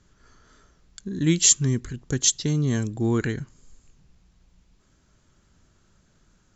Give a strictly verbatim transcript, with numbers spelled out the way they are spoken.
личные предпочтения горе